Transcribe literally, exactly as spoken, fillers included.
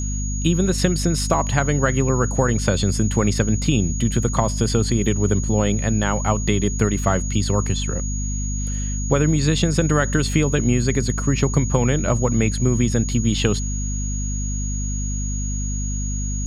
Even The Simpsons stopped having regular recording sessions in twenty seventeen due to the costs associated with employing a now outdated thirty-five piece orchestra. Whether musicians and directors feel that music is a crucial component of what makes movies and T V shows